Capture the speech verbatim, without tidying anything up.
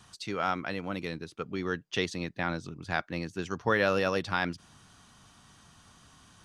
to um I didn't want to get into this, but we were chasing it down as it was happening. Is this reported L A Times